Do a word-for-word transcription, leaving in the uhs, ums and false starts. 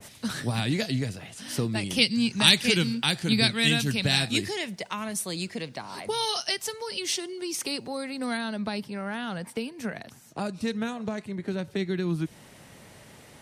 Wow, you got you guys are so mean. That kitten, that I could have I could have been injured badly. You could have honestly, you could have died. Well, at some point you shouldn't be skateboarding around and biking around. It's dangerous. I did mountain biking because I figured it was a